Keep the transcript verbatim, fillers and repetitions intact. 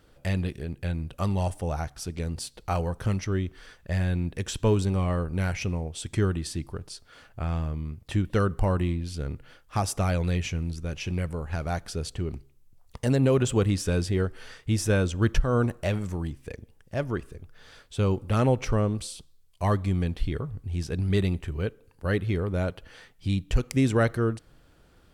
and, and and unlawful acts against our country and exposing our national security secrets um, to third parties and hostile nations that should never have access to it. And then notice what he says here. He says, return everything, everything. So Donald Trump's argument here, he's admitting to it right here, that he took these records,